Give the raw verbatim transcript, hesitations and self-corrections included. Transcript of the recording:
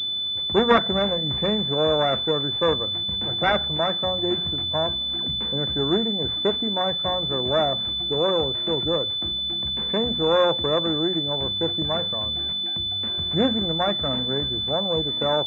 We recommend that you change the oil after every service. Attach a micron gauge to the pump, and if your reading is fifty microns or less, the oil is still good. Change the oil for every reading over fifty microns. Using the micron gauge is one way to tell